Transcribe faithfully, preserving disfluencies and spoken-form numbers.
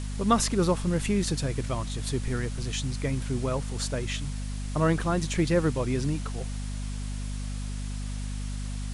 But musculars often refuse to take advantage of superior positions gained through wealth or station, and are inclined to treat everybody as an equal.